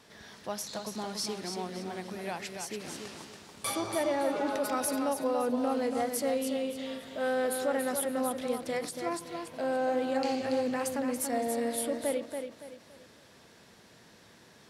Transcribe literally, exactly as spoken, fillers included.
Posle tako malo se igram ovdje, ima neko igrač pa se igram. Super je, upoznala sam mnogo nove dece i stvorena su nova prijateljstva. Nastavnica je super i